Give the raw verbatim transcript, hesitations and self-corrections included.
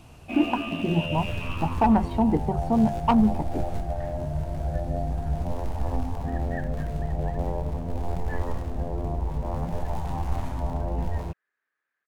plus particulièrement la formation des personnes handicapées.